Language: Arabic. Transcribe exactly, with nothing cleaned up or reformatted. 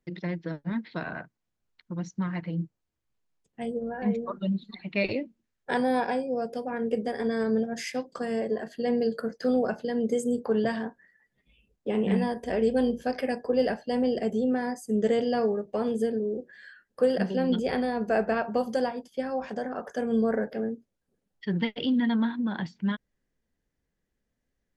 بتاعت زمان ف... فبسمعها تاني. ايوه انت ايوه. برضه نفس الحكاية؟ انا ايوه طبعا جدا، انا من عشاق الافلام الكرتون وافلام ديزني كلها. يعني مم. انا تقريبا فاكره كل الافلام القديمه، سندريلا ورابنزل وكل الافلام بالظبط. دي انا ب- ب- بفضل اعيد فيها واحضرها اكتر من مره كمان. تصدقي ان انا مهما اسمع